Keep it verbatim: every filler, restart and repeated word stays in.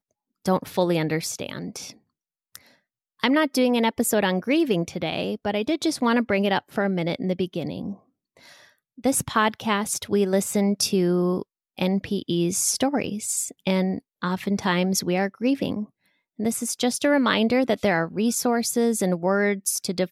don't fully understand. I'm not doing an episode on grieving today, but I did just want to bring it up for a minute in the beginning. This podcast, we listen to N P E's stories, and oftentimes we are grieving. And this is just a reminder that there are resources and words to de-